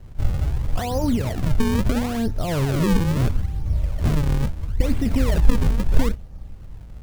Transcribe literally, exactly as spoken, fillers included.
Oh yeah, oh yeah. Basically, I put, put